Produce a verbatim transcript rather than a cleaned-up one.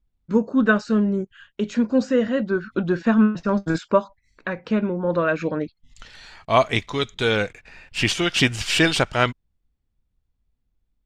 Beaucoup d'insomnie. Et tu me conseillerais de, de faire ma séance de sport à quel moment dans la journée? Ah, écoute, euh, c'est sûr que c'est difficile, ça prend